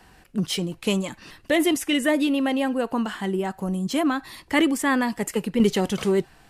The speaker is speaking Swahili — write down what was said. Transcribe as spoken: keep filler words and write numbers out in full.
nchini Kenya. Mpenzi msikilizaji, ni imani yangu ya kwamba hali yako ni njema. Karibu sana katika kipindi cha watoto wetu.